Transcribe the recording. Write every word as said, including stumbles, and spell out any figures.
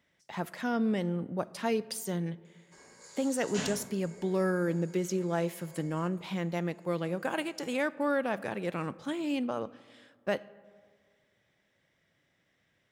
have come and what types and things that would just be a blur in the busy life of the non-pandemic world. Like, I've got to get to the airport, I've got to get on a plane, blah, blah. But